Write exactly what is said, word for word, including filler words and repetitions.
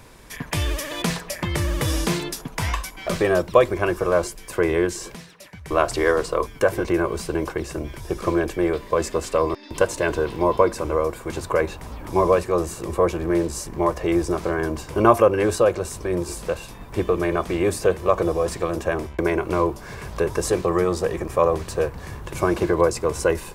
I've been a bike mechanic for the last three years. Last year or so, definitely noticed an increase in people coming into me with bicycles stolen. That's down to more bikes on the road, which is great. More bicycles, unfortunately, means more thieves knocking around. An awful lot of new cyclists means that people may not be used to locking the bicycle in town. You may not know the, the simple rules that you can follow to, to try and keep your bicycle safe.